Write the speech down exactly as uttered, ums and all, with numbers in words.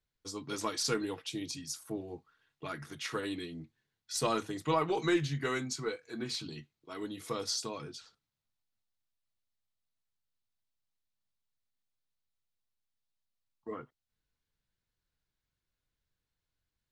there's, there's like so many opportunities for like the training side of things. But like, what made you go into it initially, like when you first started? Right.